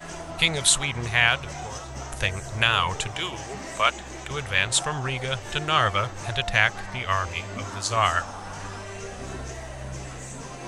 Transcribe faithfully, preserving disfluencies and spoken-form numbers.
King of Sweden had, of course, nothing now to do but to advance from Riga to Narva and attack the army of the Tsar.